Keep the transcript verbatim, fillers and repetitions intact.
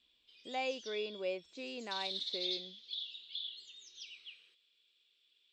Lay green with G nine soon.